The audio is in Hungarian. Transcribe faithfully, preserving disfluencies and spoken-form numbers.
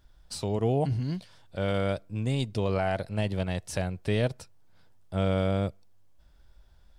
szóró, uh-huh. ö, négy dollár negyvenegy centért ö,